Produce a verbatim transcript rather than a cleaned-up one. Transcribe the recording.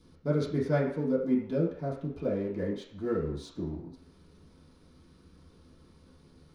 Let us be thankful that we don't have to play against girls' schools.